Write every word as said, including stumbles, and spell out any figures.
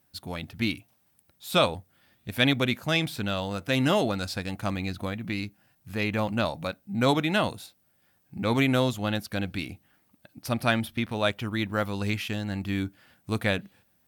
is going to be. So, if anybody claims to know that they know when the second coming is going to be, they don't know. But nobody knows. Nobody knows when it's going to be. Sometimes people like to read Revelation and do look at